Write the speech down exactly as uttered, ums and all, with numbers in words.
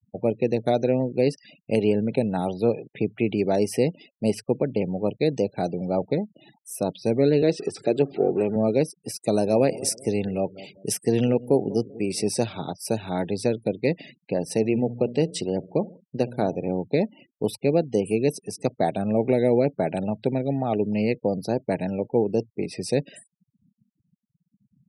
करके दिखा दे रहा हूँ गाइस। ये रियलमी के नार्जो फिफ्टी डिवाइस है, मैं इसके ऊपर डेमो करके दिखा दूंगा। ओके, सबसे पहले गाइस इसका जो प्रॉब्लम हुआ गाइस, इसका लगा हुआ है स्क्रीन लॉक। स्क्रीन लॉक को उधर पीछे से हाथ से हार्ड रिसेट करके कैसे रिमूव करते हैं चलिए आपको दिखा दे रहे हैं। ओके, उसके बाद देखिए गाइस इसका पैटर्न लॉक लगा हुआ है। पैटर्न लॉक तो मेरे को मालूम नहीं है कौन सा है। पैटर्न लॉक को उधर पीछे से